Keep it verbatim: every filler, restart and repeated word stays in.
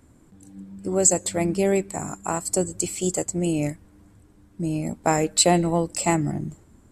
He was at Rangirippa after the defeat at Mere (Mere) by General Cameron.